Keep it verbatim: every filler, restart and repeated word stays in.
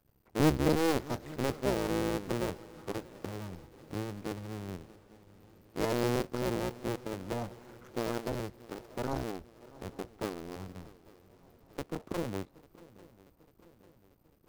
Видимо, отшлепанный блок хрусталом между. Я не понял никогда, что вода из крана — это тоже вода. Ты попробуй.